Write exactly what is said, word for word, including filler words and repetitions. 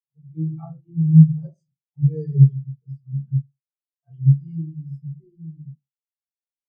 Porque aqui no universo, quando é esse tipo de questão, a gente sempre